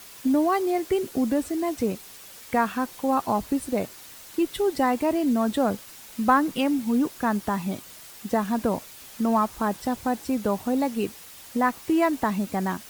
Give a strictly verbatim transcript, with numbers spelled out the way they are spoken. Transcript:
ᱱᱚᱣᱟ ᱧᱮᱞᱛᱮᱧ ᱩᱫᱟᱹᱥᱮᱱᱟ ᱡᱮ ᱜᱟᱦᱟᱠ ᱠᱚᱣᱟᱜ ᱚᱯᱷᱤᱥ ᱨᱮ ᱠᱤᱪᱷᱩ ᱡᱟᱭᱜᱟ ᱨᱮ ᱱᱚᱡᱚᱨ ᱵᱟᱝ ᱮᱢ ᱦᱩᱭᱩᱜ ᱠᱟᱱ ᱛᱟᱦᱮᱸ, ᱡᱟᱦᱟᱸ ᱫᱚ ᱱᱚᱣᱟ ᱯᱷᱟᱨᱪᱟᱼᱯᱷᱟᱹᱨᱪᱤ ᱫᱚᱦᱚᱭ ᱞᱟᱹᱜᱤᱫ ᱞᱟᱹᱠᱛᱤᱭᱟᱱ ᱛᱟᱦᱮᱸ ᱠᱟᱱᱟ ᱾